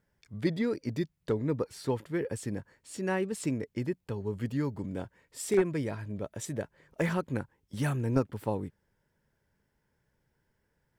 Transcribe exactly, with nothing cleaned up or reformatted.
Video edit ꯇꯧꯅꯕ software ꯑꯁꯤꯅ ꯁꯤꯟꯅꯥꯏꯕꯁꯤꯡꯅ edit ꯇꯧꯕ ꯚꯤꯗꯤꯑꯣꯒꯨꯝꯅ ꯁꯦꯝꯕ ꯌꯥꯍꯟꯕ ꯑꯁꯤꯗ ꯑꯩꯍꯥꯛꯅ ꯌꯥꯝꯅ ꯉꯛꯄ ꯐꯥꯎꯋꯤ ꯫